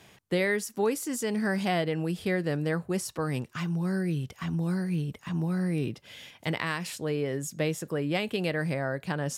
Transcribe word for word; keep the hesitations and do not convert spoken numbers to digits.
There's voices in her head and we hear them. They're whispering, I'm worried, I'm worried, I'm worried. And Ashley is basically yanking at her hair, kind of